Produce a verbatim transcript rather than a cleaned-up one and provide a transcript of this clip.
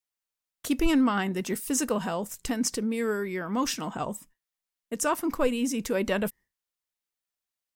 Keeping in mind that your physical health tends to mirror your emotional health, it's often quite easy to identify